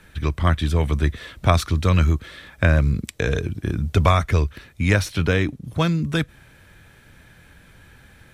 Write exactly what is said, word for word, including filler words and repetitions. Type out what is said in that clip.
parties over the Paschal Donoghue um, uh, debacle yesterday. When they